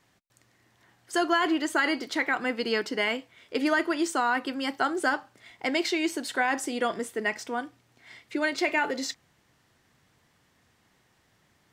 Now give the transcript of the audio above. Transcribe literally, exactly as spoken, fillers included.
So glad you decided to check out my video today. If you like what you saw, give me a thumbs up, and make sure you subscribe so you don't miss the next one. If you want to check out the description,